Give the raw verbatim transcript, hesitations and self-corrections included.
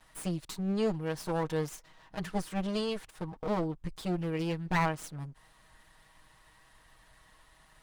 received numerous orders, and was relieved from all pecuniary embarrassment.